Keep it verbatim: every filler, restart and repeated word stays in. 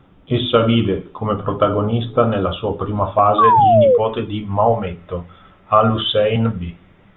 Essa vide come protagonista nella sua prima fase il nipote di Maometto, al-Hussein b.